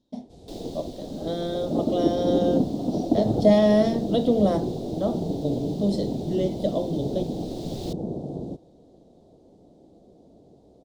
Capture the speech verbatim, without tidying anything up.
hoặc, uh, hoặc là em cha, nói chung là nó cũng tôi sẽ lên cho ông một cái